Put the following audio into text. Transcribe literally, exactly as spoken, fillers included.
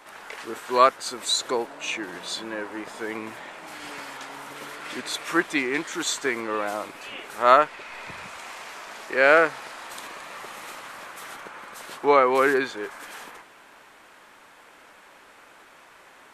with lots of sculptures and everything. It's pretty interesting around here, huh? Yeah? What, what is it?